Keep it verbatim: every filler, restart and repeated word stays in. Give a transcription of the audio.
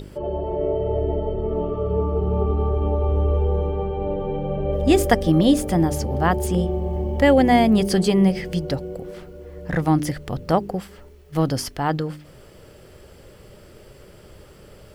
Jest takie miejsce na Słowacji pełne niecodziennych widoków, rwących potoków, wodospadów,